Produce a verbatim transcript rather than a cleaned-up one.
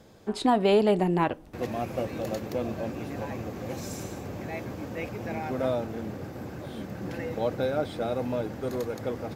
అంచనా వేయలేదన్నారు. కోటయ్య శారమ్మ ఇద్దరు రెక్కల